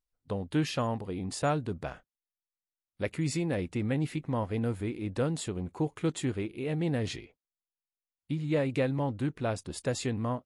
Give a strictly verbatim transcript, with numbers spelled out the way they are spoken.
dont deux chambres et une salle de bain. La cuisine a été magnifiquement rénovée et donne sur une cour clôturée et aménagée. Il y a également deux places de stationnement